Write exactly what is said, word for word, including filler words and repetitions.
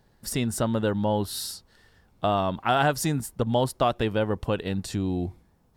I've seen some of their most. Um, I have seen the most thought they've ever put into